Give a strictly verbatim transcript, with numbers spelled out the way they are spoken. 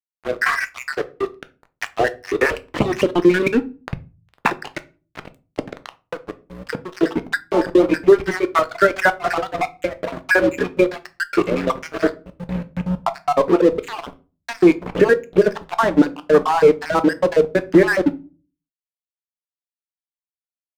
disappointment whereby